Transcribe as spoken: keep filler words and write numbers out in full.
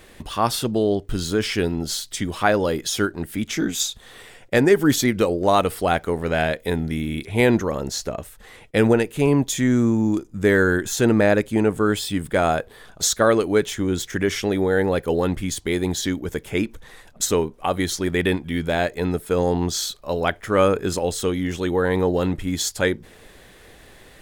possible positions to highlight certain features. And they've received a lot of flack over that in the hand-drawn stuff. And when it came to their cinematic universe, you've got Scarlet Witch, who is traditionally wearing like a one-piece bathing suit with a cape. So obviously they didn't do that in the films. Elektra is also usually wearing a one-piece type.